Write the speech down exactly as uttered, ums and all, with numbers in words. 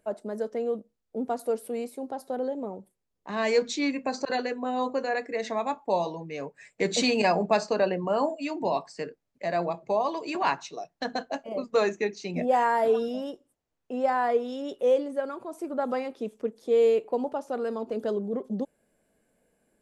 Ótimo, mas eu tenho um pastor suíço e um pastor alemão. Ah, eu tive pastor alemão quando eu era criança, chamava Apollo o meu. Eu tinha um pastor alemão e um boxer. Era o Apollo e o Átila. É. Os dois que eu tinha. E aí, e aí, eles eu não consigo dar banho aqui, porque como o pastor alemão tem pelo duro,